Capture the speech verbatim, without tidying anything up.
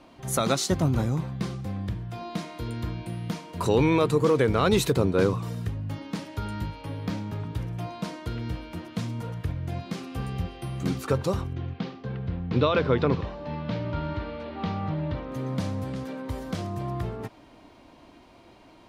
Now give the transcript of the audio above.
探してたんだよ。こんなところで何してたんだよ。ぶつかった？誰かいたのか？